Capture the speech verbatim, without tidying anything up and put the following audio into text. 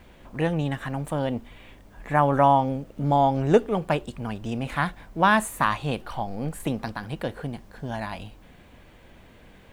เรื่องนี้นะคะน้องเฟิร์นเราลองมองลึกลงไปอีกหน่อยดีไหมคะว่าสาเหตุของสิ่งต่างๆที่เกิดขึ้นเนี่ยคืออะไร